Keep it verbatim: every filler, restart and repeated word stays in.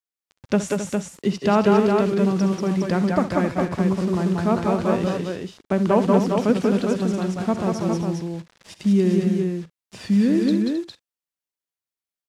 dass, dass, dass ich dadurch dann, dann, dann voll die Dankbarkeit bekomme von meinem Körper, weil ich beim Laufen das so toll finde, dass man meinem Körper so viel fühlt.